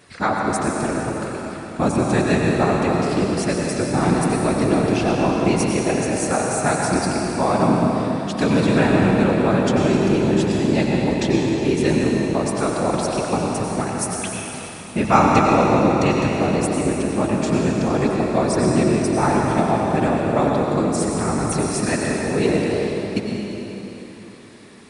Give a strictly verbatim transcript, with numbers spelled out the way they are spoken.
Avgusta prvog. Poznato je da je Vivaldi od hiljadu sedamsto dvanaeste. godine održavao pivske veze sa Saksonskim dvorom, što je umeđu vremenu bilo povećano i time što je njegov učenik Izenburg postao dvorski koncertmajstor. Vivaldi povodom teta koristi metaforičnu retoriku pozajmljenu iz baroka opere o brodu koji se nalazi u sred Ruje